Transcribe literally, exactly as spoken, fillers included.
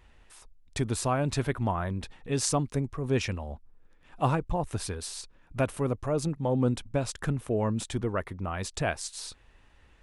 to the scientific mind is something provisional, a hypothesis that for the present moment best conforms to the recognized tests.